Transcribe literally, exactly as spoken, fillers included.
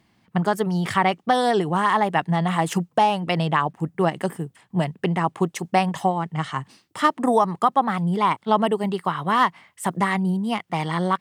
มันก็จะมีคาแรคเตอร์หรือว่าอะไรแบบนั้นนะคะชุบแป้งไปในดาวพุธด้วยก็คือเหมือนเป็นดาวพุธชุบแป้งทอดนะคะภาพรวมก็ประมาณนี้แหละเรามาดูกันดีกว่าว่าสัปดาห์นี้เนี่ยแต่ละลั